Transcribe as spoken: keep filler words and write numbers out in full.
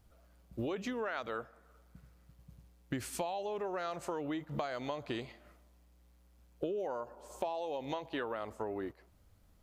Would you rather be followed around for a week by a monkey or follow a monkey around for a week?